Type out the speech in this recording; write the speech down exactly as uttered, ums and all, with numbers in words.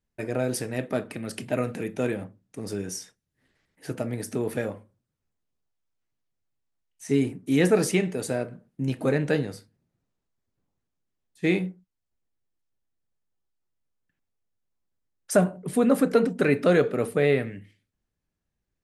la guerra del Cenepa, que nos quitaron territorio. Entonces, eso también estuvo feo. Sí, y es reciente, o sea, ni cuarenta años. Sí. O sea, fue, no fue tanto territorio, pero fue,